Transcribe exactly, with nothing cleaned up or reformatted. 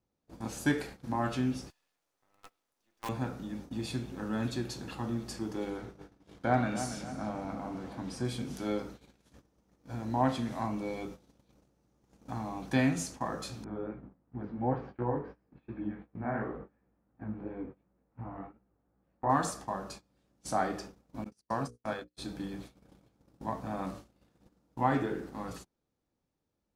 uh, thick margins. You don't have you, you should arrange it according to the balance uh, on the composition. The uh, margin on the uh, dense part, the with more strokes, should be narrow, and the uh, sparse part side on the sparse side should be uh, wider or